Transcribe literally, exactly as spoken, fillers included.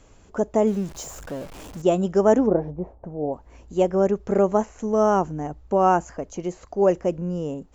Католическое. Я не говорю Рождество. Я говорю православная Пасха. Через сколько дней?